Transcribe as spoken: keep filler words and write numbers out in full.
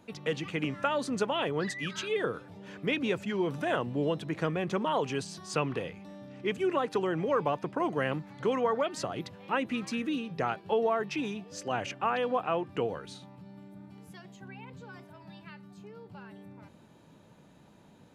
educating thousands of Iowans each year. Maybe a few of them will want to become entomologists someday. If you'd like to learn more about the program, go to our website, I P T V dot org slash Iowa Outdoors.